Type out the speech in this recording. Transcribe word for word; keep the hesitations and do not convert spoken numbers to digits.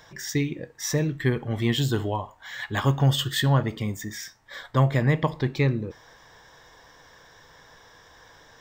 c'est celle qu'on vient juste de voir, la reconstruction avec indice. Donc, à n'importe quel